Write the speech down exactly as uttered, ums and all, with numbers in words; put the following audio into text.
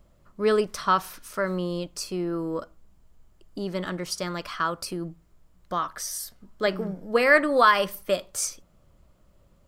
really tough for me to even understand like how to box. Like, mm. where do I fit?